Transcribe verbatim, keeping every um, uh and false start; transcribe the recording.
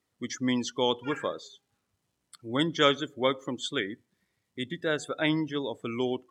which means God with us. When Joseph woke from sleep, he did as the angel of the Lord